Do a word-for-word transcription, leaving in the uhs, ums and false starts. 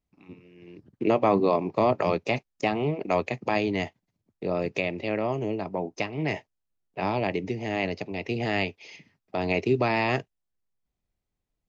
Ừm, nó bao gồm có đồi cát trắng, đồi cát bay nè, rồi kèm theo đó nữa là bầu trắng nè. Đó là điểm thứ hai là trong ngày thứ hai. Và ngày thứ ba á,